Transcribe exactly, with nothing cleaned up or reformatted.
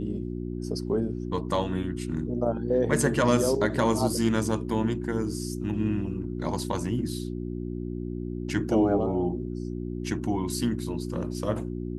e essas coisas. Totalmente, né? Ela é Mas aquelas, reduzir ao aquelas nada. usinas atômicas, não, elas fazem isso? Então ela. Tipo, tipo Simpsons, tá? Sabe?